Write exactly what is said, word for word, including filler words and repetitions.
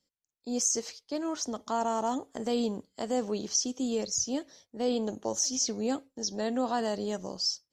Yessefk kan ur s-neqqar ara dayen adabu yefsi tiyersi, dayen newweḍ s iswi, nezmer ad nuɣal ar yiḍes.